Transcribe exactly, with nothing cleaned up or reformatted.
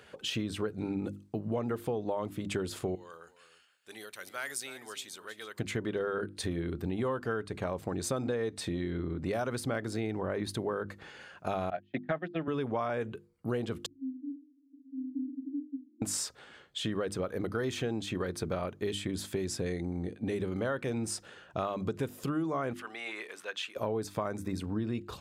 She's written wonderful long features for the New York Times Magazine, where she's a regular contributor, to The New Yorker, to California Sunday, to The Atavist Magazine, where I used to work. Uh, she covers a really wide range of topics. She writes about immigration. She writes about issues facing Native Americans. Um, but the through line for me is that she always finds these really